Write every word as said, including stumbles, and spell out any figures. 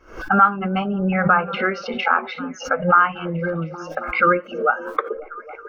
among the many nearby tourist attractions are the Mayan ruins of Quirigua.